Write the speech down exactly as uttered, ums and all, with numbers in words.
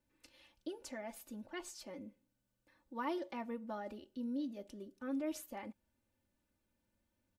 Interesting question. While everybody immediately understands